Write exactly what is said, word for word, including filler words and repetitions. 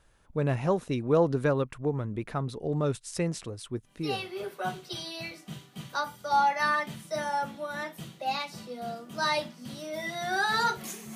when a healthy, well-developed woman becomes almost senseless with fear. Save you from tears, a thought on someone special like you.